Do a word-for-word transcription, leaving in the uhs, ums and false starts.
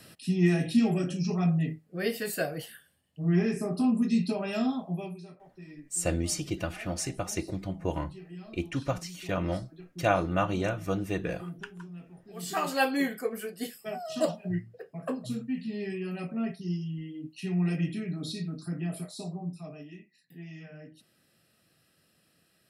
qui, à qui on va toujours amener. Oui, c'est ça, oui. Oui, tant que vous dites rien, on va vous apporter... Sa musique est influencée par ses contemporains, et tout particulièrement Carl Maria von Weber. On charge la mule, comme je dis. Voilà, on charge la mule. Par contre, celui qui, il y en a plein qui, qui ont l'habitude aussi de très bien faire semblant de travailler. Et, euh, qui...